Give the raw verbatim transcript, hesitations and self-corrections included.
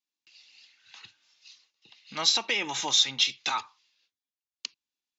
Non sapevo fosse in città.